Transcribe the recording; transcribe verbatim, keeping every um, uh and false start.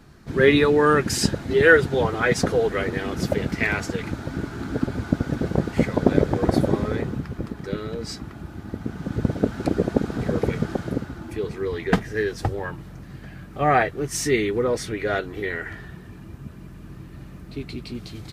Radio works. The air is blowing ice cold right now. It's fantastic. Sure, that works fine. It does. Perfect. Feels really good because it is warm. All right, let's see what else we got in here. T T T T.